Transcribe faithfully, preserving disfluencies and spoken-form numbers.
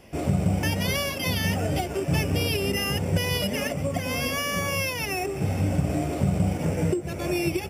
Tu campanilla